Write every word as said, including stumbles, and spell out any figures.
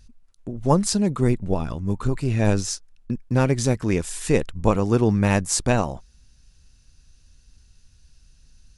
Once in a great while, Mukoki has not exactly a fit, but a little mad spell.